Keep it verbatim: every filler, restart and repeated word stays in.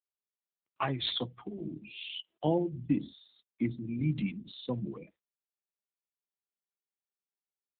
I suppose all this is leading somewhere.